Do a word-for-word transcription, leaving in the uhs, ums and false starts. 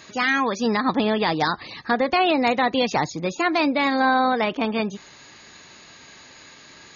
家，我是你的好朋友瑶瑶。好的，当然来到第二小时的下半段喽，来看看。